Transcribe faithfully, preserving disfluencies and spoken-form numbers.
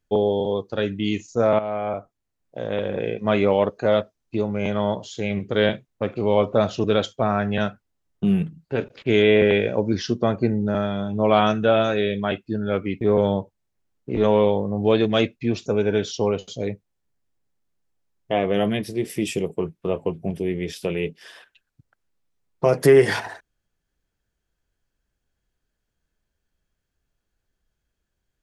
tra Ibiza, eh, Maiorca, più o meno sempre, qualche volta a sud della Spagna, Mm. perché ho vissuto anche in, eh, in Olanda e mai più nella vita. Io, io non voglio mai più sta a vedere il sole, sai? È veramente difficile quel- da quel punto di vista lì. Infatti,